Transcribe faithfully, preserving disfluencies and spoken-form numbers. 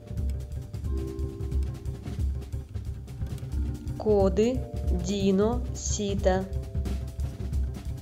коды дино сита.